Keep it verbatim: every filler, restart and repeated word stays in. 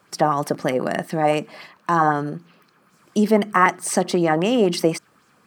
doll to play with, right? Um, even at such a young age, they